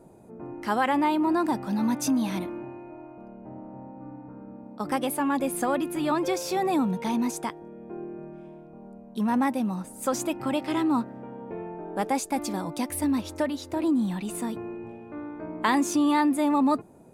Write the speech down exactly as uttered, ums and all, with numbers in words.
変わらないものがこの町にある。おかげさまで創立よんじゅっしゅうねんを迎えました。今までも、そしてこれからも、私たちはお客様一人一人に寄り添い、安心安全をもっ